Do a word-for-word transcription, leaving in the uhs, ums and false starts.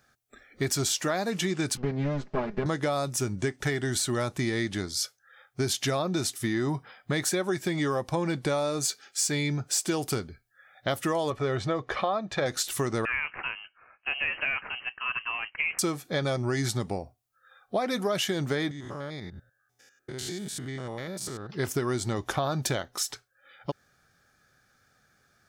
It's a strategy that's been used by demagogues and dictators throughout the ages. This jaundiced view makes everything your opponent does seem stilted. After all, if there's no context for their and unreasonable. Why did Russia invade Ukraine? There seems to be no answer if there is no context.